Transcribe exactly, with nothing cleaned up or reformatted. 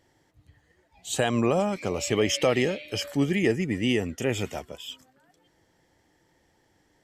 Sembla que la seva història es podria dividir en tres etapes.